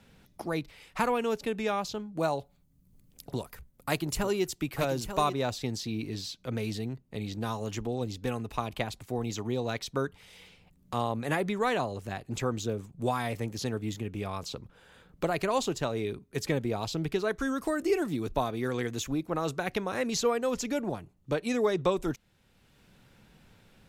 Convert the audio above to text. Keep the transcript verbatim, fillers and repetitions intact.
Great. How do I know it's going to be awesome? Well, look, I can tell you it's because Bobby Osiense is amazing, and he's knowledgeable, and he's been on the podcast before, and he's a real expert. Um, and I'd be right all of that in terms of why I think this interview is going to be awesome. But I could also tell you it's going to be awesome because I pre-recorded the interview with Bobby earlier this week when I was back in Miami, so I know it's a good one. But either way, both are